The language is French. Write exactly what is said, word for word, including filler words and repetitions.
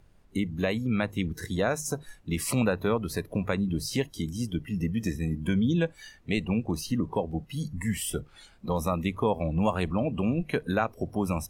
et Blahi Mateutrias, les fondateurs de cette compagnie de cirque qui existe depuis le début des années deux mille, mais donc aussi le Corbeau Pie Gus. Dans un décor en noir et blanc, donc, là propose un